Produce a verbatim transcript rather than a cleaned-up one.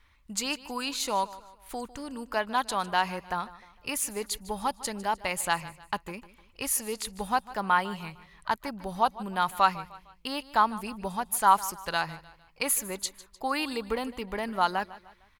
ਜੇ ਕੋਈ ਸ਼ੌਕ ਫੋਟੋ ਨੂੰ ਕਰਨਾ ਚਾਹੁੰਦਾ ਹੈ ਤਾਂ ਇਸ ਵਿੱਚ ਬਹੁਤ ਚੰਗਾ ਪੈਸਾ ਹੈ ਅਤੇ ਇਸ ਵਿੱਚ ਬਹੁਤ ਕਮਾਈ ਹੈ ਅਤੇ ਬਹੁਤ ਮੁਨਾਫਾ ਹੈ। ਇਹ ਕੰਮ ਵੀ ਬਹੁਤ ਸਾਫ਼ ਸੁਥਰਾ ਹੈ, ਇਸ ਵਿੱਚ ਕੋਈ ਲਿੱਬੜਨ ਤਿੱਬੜਨ ਵਾਲਾ